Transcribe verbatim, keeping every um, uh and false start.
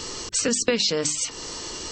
Suspicious.